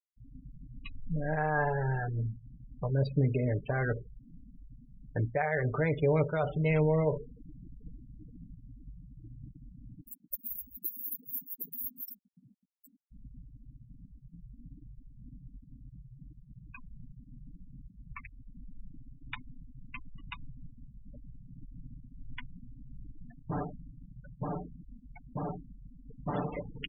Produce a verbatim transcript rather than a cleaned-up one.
Ah, don't mess with me again. I'm tired of, I'm tired and cranky all across the damn world.